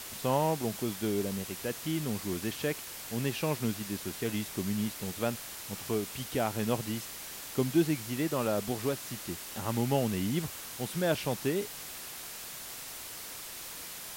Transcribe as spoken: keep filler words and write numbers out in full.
ensemble, on cause de l'Amérique latine, on joue aux échecs, on échange nos idées socialistes, communistes, on se vanne entre picards et nordistes, comme deux exilés dans la bourgeoise cité. À un moment, on est ivre, on se met à chanter